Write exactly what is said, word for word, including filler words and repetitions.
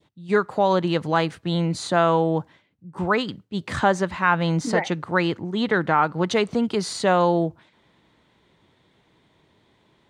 your quality of life being so great because of having such right. a great leader dog, which I think is so